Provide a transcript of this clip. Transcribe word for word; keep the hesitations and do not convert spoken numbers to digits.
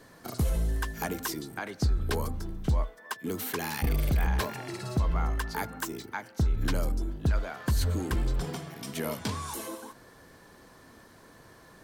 Attitude, attitude, walk, walk, look fly, look fly, pop, pop out, active, active, log, log out, school, job.